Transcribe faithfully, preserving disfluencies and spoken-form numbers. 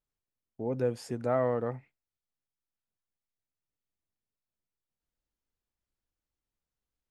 Pô, deve ser da hora, ó.